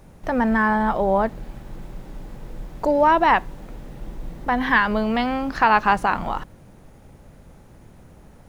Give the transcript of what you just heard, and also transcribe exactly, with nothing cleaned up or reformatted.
แต่มันนานแล้วนะโอ๊ตกูว่าแบบปัญหามึงแม่งคาราคาซังว่ะ